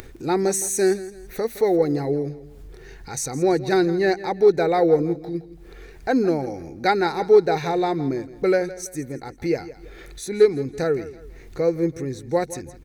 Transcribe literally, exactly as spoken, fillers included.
Lãmesẽ fefewɔnyawo. Asamoah Gyan nye abodala wɔnuku. Enɔ Ghana abodaha la me kple Stephen Appiah, Sule Muntari, Kelvin Prince Boateng,